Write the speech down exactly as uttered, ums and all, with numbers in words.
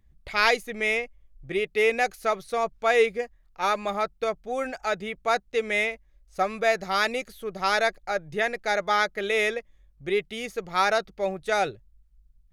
अट्ठाइसमे ब्रिटेनक सबसँ पैघ आ महत्वपूर्ण अधिपत्यमे संवैधानिक सुधारक अध्ययन करबाक लेल ब्रिटिश भारत पहुँचल।